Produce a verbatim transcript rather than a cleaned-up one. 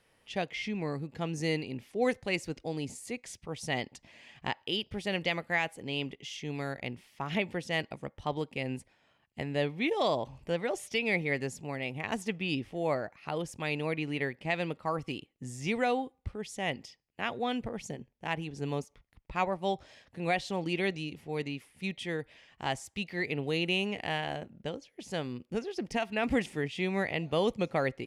Chuck Schumer, who comes in in fourth place with only six percent. Uh, eight percent of Democrats named Schumer and five percent of Republicans. And the real, the real stinger here this morning has to be for House Minority Leader Kevin McCarthy. Zero percent. Not one person thought he was the most powerful congressional leader the for the future uh, speaker in waiting. Uh, those are some those are some tough numbers for Schumer and both McCarthy.